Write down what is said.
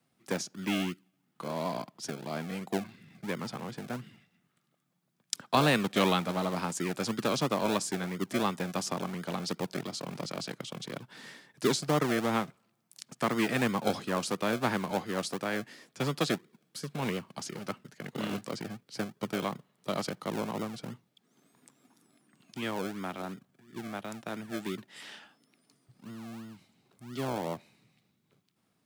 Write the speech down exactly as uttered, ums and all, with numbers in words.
pitäisi liikaa sillain niinku, miten mä sanoisin tämän, alennut jollain tavalla vähän siihen, tai sun pitää osata olla siinä niinku tilanteen tasalla, minkälainen se potilas on tai se asiakas on siellä. Että jos se tarvii vähän, tarvii enemmän ohjausta tai vähemmän ohjausta, tai tässä on tosi siis monia asioita, mitkä niinku vaikuttaa siihen sen potilaan tai asiakkaan luona olemiseen. Joo, ymmärrän, ymmärrän tämän hyvin. Mm, joo.